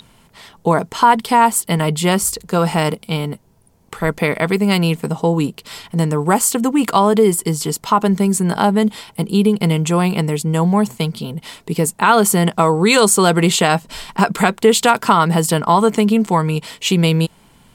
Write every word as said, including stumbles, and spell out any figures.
or a podcast, and I just go ahead and prepare everything I need for the whole week. And then the rest of the week, all it is is just popping things in the oven and eating and enjoying, and there's no more thinking, because Allison, a real celebrity chef at prep dish dot com, has done all the thinking for me. She made me